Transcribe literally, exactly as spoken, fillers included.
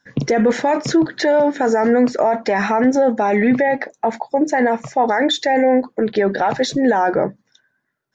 Der bevorzugte Versammlungsort der Hanse war Lübeck aufgrund seiner Vorrangstellung und geographischen Lage.